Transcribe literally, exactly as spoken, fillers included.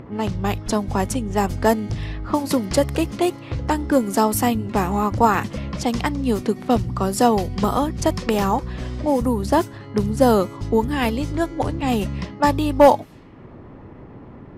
lành mạnh trong quá trình giảm cân, không dùng chất kích thích, tăng cường rau xanh và hoa quả, tránh ăn nhiều thực phẩm có dầu, mỡ, chất béo, ngủ đủ giấc, đúng giờ, uống hai lít nước mỗi ngày và đi bộ